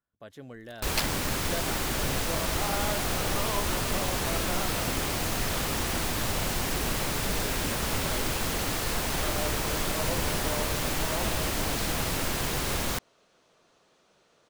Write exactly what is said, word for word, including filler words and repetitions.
पाचें म्हणल्यार